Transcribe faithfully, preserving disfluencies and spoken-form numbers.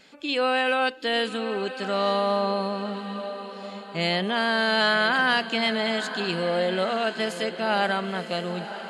Kiolot zutra, ena kemes kiolot se karam na karud.